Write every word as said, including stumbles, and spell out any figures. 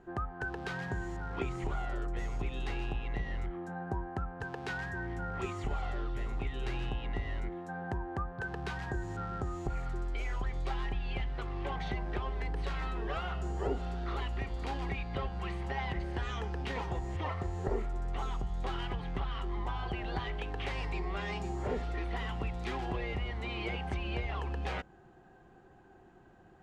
We swerving, we leaning. We swerving, we leaning. Everybody at the function gonna turn up. Clapping booty, throwing stacks, I don't give a fuck. Pop bottles, pop Molly like a candy, man. It's how we do it in the A T L.